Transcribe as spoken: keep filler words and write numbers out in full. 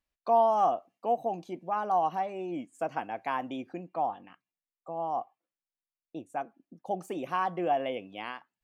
ก็ ก็คงคิดว่ารอให้สถานการณ์ดีขึ้นก่อนน่ะ ก็ อีกสัก คง สี่ห้า เดือน อะไรอย่างเงี้ย